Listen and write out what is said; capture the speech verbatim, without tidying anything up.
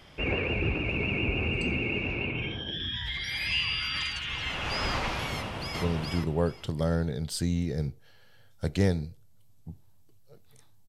Willing to do the work to learn and see, and again,